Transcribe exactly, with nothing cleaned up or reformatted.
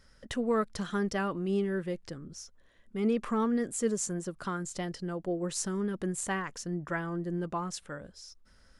to work to hunt out meaner victims. Many prominent citizens of Constantinople were sewn up in sacks and drowned in the Bosphorus.